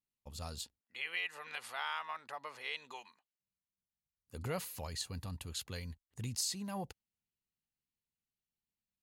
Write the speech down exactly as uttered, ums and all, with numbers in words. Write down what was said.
of Zaz. David from the farm on top of Haingum. The gruff voice went on to explain that he'd seen our